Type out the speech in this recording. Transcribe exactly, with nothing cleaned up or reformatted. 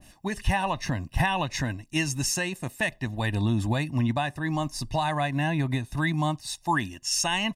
with Calitrin. Calitrin is the safe, effective way to lose weight. When you buy three months supply right now, you'll get three months free. It's science